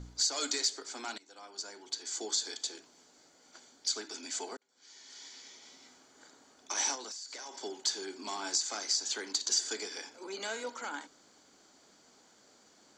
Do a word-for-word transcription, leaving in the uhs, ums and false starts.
So desperate for money that I was able to force her to sleep with me for it. I held a scalpel to Maya's face. I threatened to disfigure her. We know you're crying.